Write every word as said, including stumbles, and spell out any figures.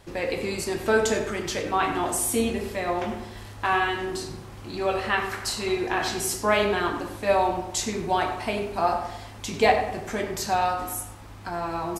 But if you're using a photo printer, it might not see the film, and you'll have to actually spray mount the film to white paper to get the printer uh,